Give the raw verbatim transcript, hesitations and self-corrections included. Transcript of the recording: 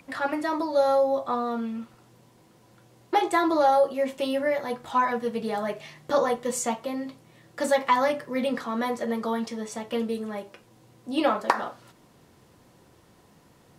Comment down below, um, comment down below your favorite like part of the video, like put like the second, cause like I like reading comments and then going to the second being like, you know what I'm talking about.